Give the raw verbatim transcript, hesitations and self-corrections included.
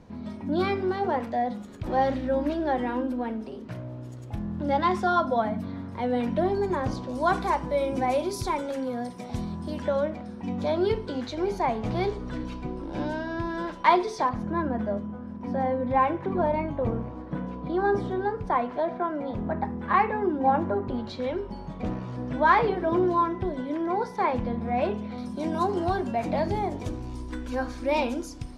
Me and my mother were roaming around one day. Then I saw a boy. I went to him and asked, "What happened? Why are you standing here?" He told, "Can you teach me cycle?" Mm, I just asked my mother. So I ran to her and told, "He wants to learn cycle from me, but I don't want to teach him." "Why you don't want to? You know cycle, right? You know more better than your friends."